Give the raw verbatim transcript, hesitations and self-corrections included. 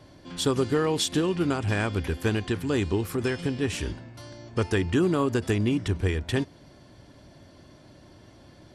So the girls still do not have a definitive label for their condition, but they do know that they need to pay attention